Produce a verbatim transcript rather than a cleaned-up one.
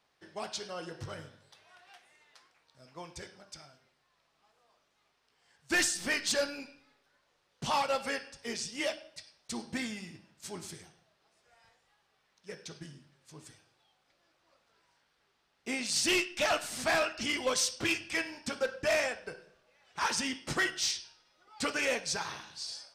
Watching or you're praying. I'm going to take my time. This vision, part of it is yet to be fulfilled. Yet to be fulfilled. Ezekiel felt he was speaking to the dead as he preached to the exiles.